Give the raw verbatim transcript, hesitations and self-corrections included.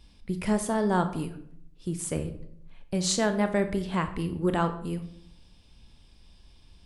"Because I love you," he said, "and shall never be happy without you."